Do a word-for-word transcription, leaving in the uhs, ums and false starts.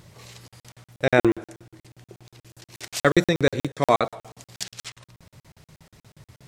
And everything that he taught